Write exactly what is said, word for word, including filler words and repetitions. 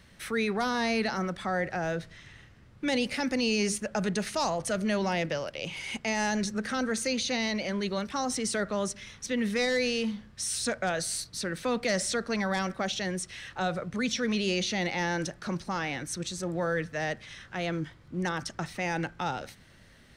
free ride on the part of many companies of a default of no liability. And the conversation in legal and policy circles has been very uh, sort of focused, circling around questions of breach remediation and compliance, which is a word that I am not a fan of.